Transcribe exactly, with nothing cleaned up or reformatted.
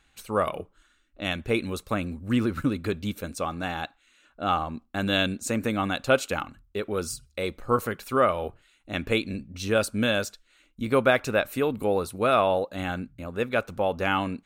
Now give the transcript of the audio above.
throw. And Peyton was playing really, really good defense on that. Um, and then same thing on that touchdown. It was a perfect throw, and Peyton just missed. You go back to that field goal as well, and you know they've got the ball down